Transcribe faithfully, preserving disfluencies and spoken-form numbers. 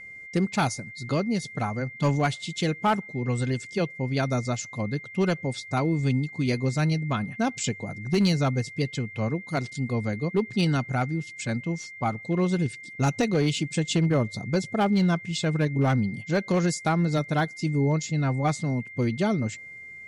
Tymczasem, zgodnie z prawem, to właściciel parku rozrywki odpowiada za szkody, które powstały w wyniku jego zaniedbania. Na przykład, gdy nie zabezpieczył toru kartingowego lub nie naprawił sprzętu w parku rozrywki. Dlatego jeśli przedsiębiorca bezprawnie napisze w regulaminie, że korzystamy z atrakcji wyłącznie na własną odpowiedzialność,